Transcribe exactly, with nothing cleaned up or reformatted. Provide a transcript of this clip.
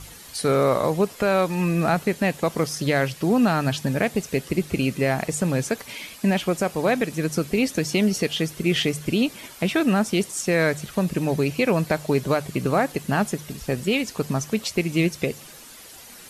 Вот э, ответ на этот вопрос я жду на наш номера пять пять три три для смс-ок и наш WhatsApp и Viber девятьсот три сто семьдесят шестьдесят три шестьдесят три. А еще у нас есть телефон прямого эфира, он такой два три два пятнадцать пятьдесят девять, код Москвы четыреста девяносто пять.